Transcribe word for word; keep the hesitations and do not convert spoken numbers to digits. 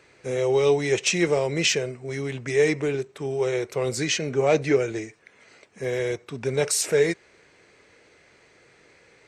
uh, where we achieve our mission, we will be able to uh, transition gradually uh, to the next phase.